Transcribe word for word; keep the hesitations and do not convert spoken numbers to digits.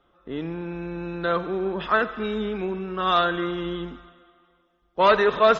إنه حكيم عليم. قد خسر